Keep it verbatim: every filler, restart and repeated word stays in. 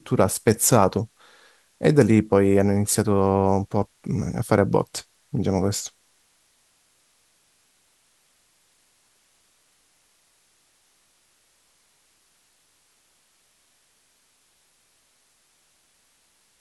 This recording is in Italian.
addirittura spezzato e da lì poi hanno iniziato un po' a fare a botte, diciamo questo.